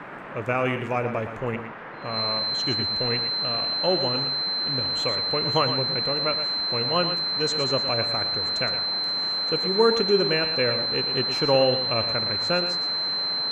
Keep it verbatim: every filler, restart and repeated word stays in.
a value divided by point, uh, excuse me, point uh, oh one, no, sorry, point one, what am I talking about? Point one, this goes up by a factor of ten. So if you were to do the math there, it, it should all uh, kind of make sense.